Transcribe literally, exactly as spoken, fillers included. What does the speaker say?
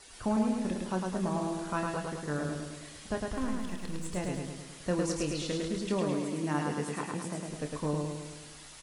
Corny could have hugged them all and cried like a girl, but pride kept him steady, though his face showed his joy as he nodded his hatless head to the crow.